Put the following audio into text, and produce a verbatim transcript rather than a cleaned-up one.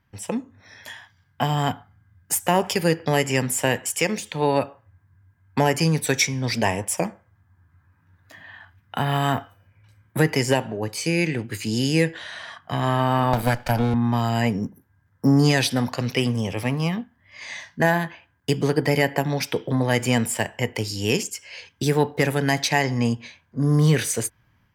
а, сталкивает младенца с тем, что младенец очень нуждается а, в этой заботе, любви, а, в этом а, нежном контейнировании, да, и благодаря тому, что у младенца это есть, его первоначальный мир со